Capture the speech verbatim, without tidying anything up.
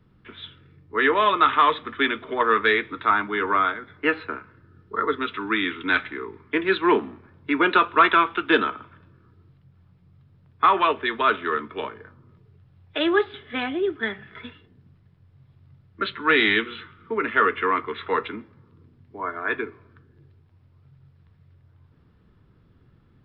Yes. Were you all in the house between a quarter of eight and the time we arrived? Yes, sir. Where was Mister Reeves' nephew? In his room. He went up right after dinner. How wealthy was your employer? He was very wealthy. Mister Reeves, who inherits your uncle's fortune? Why, I do.